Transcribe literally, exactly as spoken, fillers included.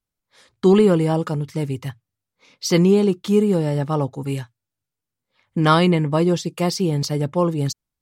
Tuli oli alkanut levitä. Se nieli kirjoja ja valokuvia. Nainen vajosi käsiensä ja polviensa